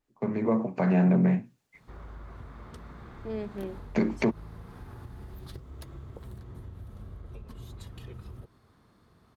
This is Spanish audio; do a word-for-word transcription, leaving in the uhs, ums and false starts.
conmigo acompañándome. Ujú. Tú, tú